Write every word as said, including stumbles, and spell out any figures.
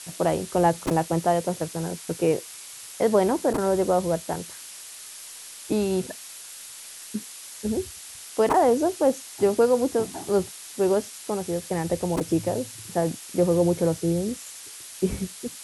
por ahí con la, con la cuenta de otras personas, porque es bueno, pero no lo llego a jugar tanto. Y ujú, fuera de eso, pues yo juego mucho los juegos conocidos generalmente como de chicas. O sea, yo juego mucho los Sims.